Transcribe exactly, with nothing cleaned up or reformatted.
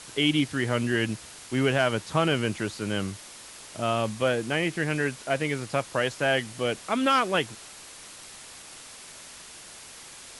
eighty-three hundred, we would have a ton of interest in him. Uh, but ninety-three hundred, I think, is a tough price tag. But I'm not like